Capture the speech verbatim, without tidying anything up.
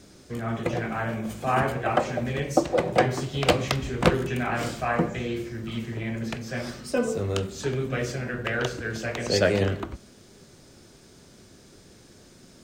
Moving on to agenda item five, adoption of minutes. I'm seeking a motion to approve agenda items five A through B through unanimous consent. So moved. So moved, so moved by Senator Barris. Is there a second? Second. Second.